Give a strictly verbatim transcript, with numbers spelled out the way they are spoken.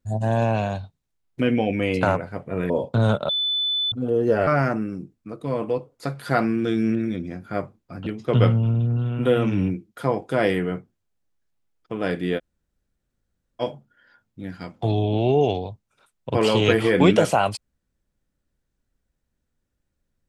อ่าไม่โมเมครับแล้วครับอะไรเออเอออยากบ้านแล้วก็รถสักคันหนึ่งอย่างเงี้ยครับอายุก็อืแบบเริ่มมเข้าใกล้แบบเท่าไหร่เดียวอ๋อเนี่ยครับโอ้โอเคพอเราไปเห็นอุ้ยแบบ แต่สาม